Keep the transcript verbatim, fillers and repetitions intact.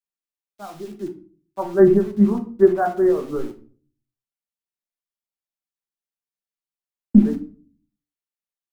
tạo miễn dịch phòng lây nhiễm virus viêm gan B ở người.